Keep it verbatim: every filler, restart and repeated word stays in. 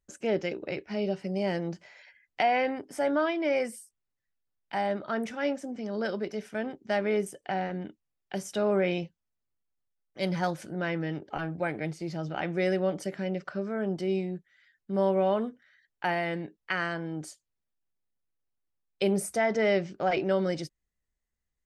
it's good. It, it paid off in the end. Um, so mine is, um, I'm trying something a little bit different. There is um, a story in health at the moment. I won't go into details, but I really want to kind of cover and do more on. Um, and instead of like normally just